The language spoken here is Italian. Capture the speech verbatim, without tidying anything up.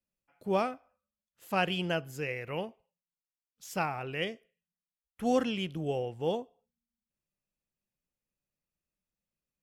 acqua, farina zero, sale, tuorli d'uovo,